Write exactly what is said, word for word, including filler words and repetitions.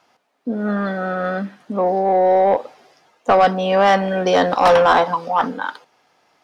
อืมรู้แต่วันนี้แวนเรียนออนไลน์ทั้งวันอะ